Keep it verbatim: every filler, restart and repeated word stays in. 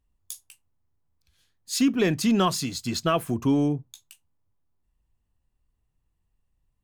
See plenty nurses dey snap photo.